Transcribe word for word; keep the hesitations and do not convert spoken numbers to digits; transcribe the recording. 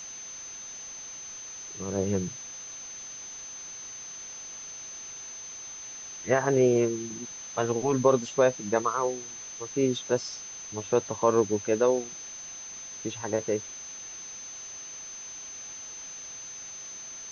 ولا يهم. يعني مشغول برضه شوية في الجامعة، ومفيش بس مشروع تخرج وكده، ومفيش حاجة تاني.